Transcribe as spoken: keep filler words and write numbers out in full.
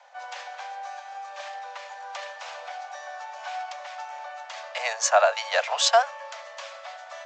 ¿Ensaladilla rusa?